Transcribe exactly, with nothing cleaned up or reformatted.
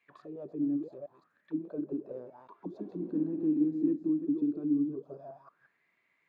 से या फिर लेफ्ट से ठीक कर देते हैं। उसे ठीक करने के लिए स्लिप टूल फीचर का यूज होता है।